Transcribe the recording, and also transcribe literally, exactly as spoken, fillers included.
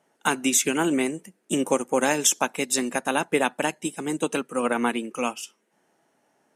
Addicionalment, incorporà els paquets en català per a pràcticament tot el programari inclòs.